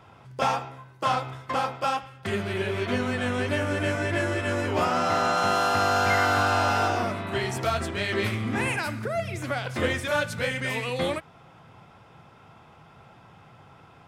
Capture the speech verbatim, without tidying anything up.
Bop, bop, bop, bop. Dilly, dilly, dilly, dilly, dilly, dilly, dilly, dilly, wow. Crazy about you, baby. Man, I'm crazy about you. Crazy about you, baby.